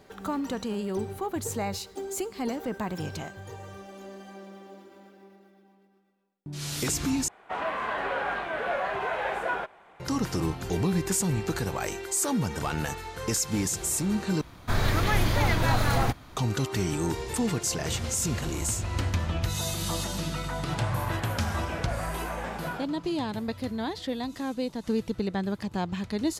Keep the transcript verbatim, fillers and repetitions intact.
dot com dot a u forward slash sinhala web අඩවියට. S B S තොරතුරු ඔබ වෙත සමීප කරවයි. සම්බන්ධ වන්න S B S sinhala dot com dot a u forward slash sinhalese. දැන් අපි ආරම්භ කරනවා ශ්‍රී ලංකාවේ තතු විත්ති පිළිබඳව කතා බහ කරන